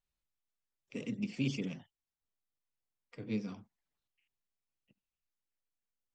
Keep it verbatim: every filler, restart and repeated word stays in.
Che è difficile, capito?